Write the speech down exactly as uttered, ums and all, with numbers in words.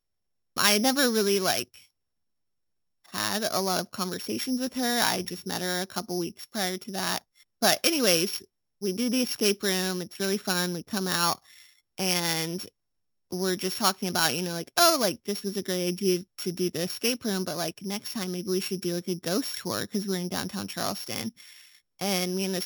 I never really, like, had a lot of conversations with her. I just met her a couple weeks prior to that. But anyways, we do the escape room. It's really fun. We come out and we're just talking about, you know, like, oh, like, this was a great idea to do the escape room, but, like, next time maybe we should do, like, a ghost tour because we're in downtown Charleston. And me and this